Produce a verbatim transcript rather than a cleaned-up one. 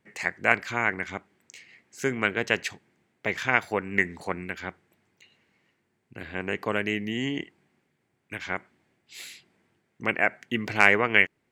แท็กด้านข้างนะครับซึ่งมันก็จะไปฆ่าคนหนึ่งคนนะครับนะฮะในกรณีนี้นะครับมันแอบอิมพลายว่าไง